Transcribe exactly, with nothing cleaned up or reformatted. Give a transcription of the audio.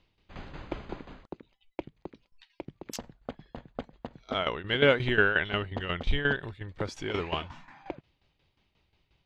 Uh, we made it out here, and now we can go in here, and we can press the other one.